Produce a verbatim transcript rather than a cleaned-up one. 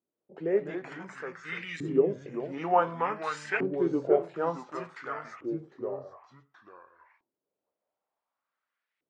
Clé d'écriture, éloignement du cercle de confiance d'Hitler.